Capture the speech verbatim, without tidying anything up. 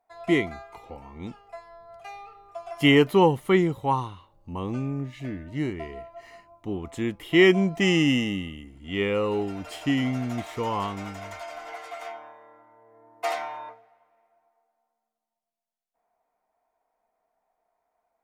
变狂。解作飞花蒙日月，不知天地有清霜。